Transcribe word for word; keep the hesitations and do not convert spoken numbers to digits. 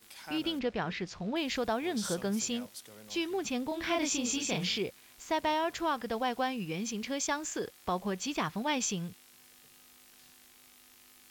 预定者表示从未收到任何更新。据目前公开的信息显示 ，Cybertruck 的外观与原型车相似，包括机甲风外形。